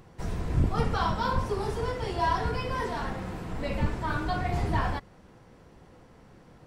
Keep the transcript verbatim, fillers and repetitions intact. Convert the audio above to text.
और पापा सुबह सुबह तैयार हो गए, कहाँ जा रहे हैं? बेटा काम का प्रेशर ज्यादा